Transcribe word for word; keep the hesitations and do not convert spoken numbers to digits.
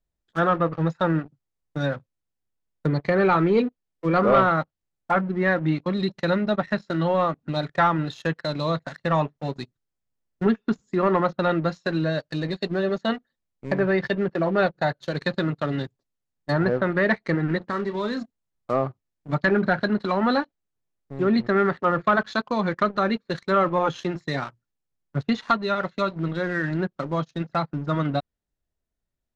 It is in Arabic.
انا ببقى مثلا في في مكان العميل، اه. ولما حد بي- بيقول لي الكلام ده بحس ان هو ملكعة من الشركة، اللي هو تأخير على الفاضي. مش في الصيانة مثلا، بس اللي اللي جه في دماغي مثلا حاجة امم. زي خدمة العملاء بتاعت شركات الإنترنت. يعني لسه حلو. امبارح كان النت عندي بايظ، اه. وبكلم بتاع خدمة العملاء، يقول لي امم. تمام احنا هنرفع لك شكوى وهيترد عليك في خلال أربعة وعشرين ساعة. مفيش حد يعرف يقعد من غير النت أربعة وعشرين ساعة في الزمن ده.